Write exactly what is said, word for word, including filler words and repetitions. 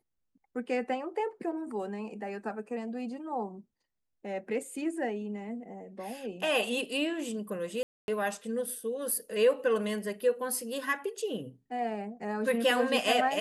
Porque tem um tempo que eu não vou, né? E daí eu tava querendo ir de novo. É, precisa ir, né? É bom ir. É, e, e o ginecologista, eu acho que no SUS, eu pelo menos aqui, eu consegui rapidinho. É, é, o Porque é, um, me- ginecologista é é, mais